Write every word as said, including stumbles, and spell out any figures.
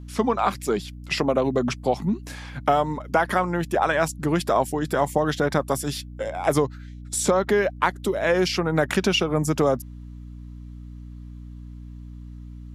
fünfundachtzig schon mal darüber gesprochen. Ähm, da kamen nämlich die allerersten Gerüchte auf, wo ich dir auch vorgestellt habe, dass ich, äh, also Circle aktuell schon in einer kritischeren Situation